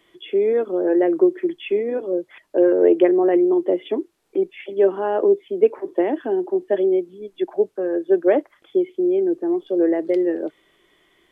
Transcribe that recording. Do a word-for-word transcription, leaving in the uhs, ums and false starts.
euh, l'algoculture, euh, également l'alimentation. Et puis il y aura aussi des concerts, un concert inédit du groupe euh, The Breath qui est signé notamment sur le label euh,